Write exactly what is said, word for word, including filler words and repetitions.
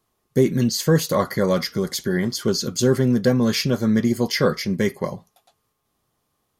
Bateman's first archaeological experience was observing the demolition of a medieval church in Bakewell.